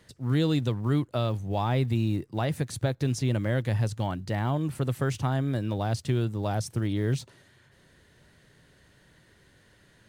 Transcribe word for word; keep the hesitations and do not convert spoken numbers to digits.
really the root of why the life expectancy in America has gone down for the first time in the last two of the last three years.